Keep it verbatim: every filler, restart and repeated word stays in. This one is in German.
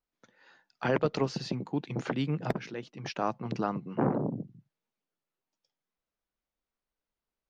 Albatrosse sind gut im Fliegen, aber schlecht im Starten und Landen.